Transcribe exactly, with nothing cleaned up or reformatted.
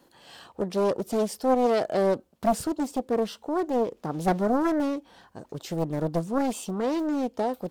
Отже, ця історія присутності перешкоди, там, заборони, очевидно, родової, сімейної, так,